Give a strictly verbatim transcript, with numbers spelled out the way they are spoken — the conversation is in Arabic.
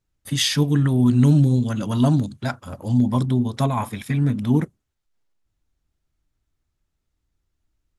في الشغل وان امه ولا ولا امه، لا امه برضو طالعه في الفيلم بدور.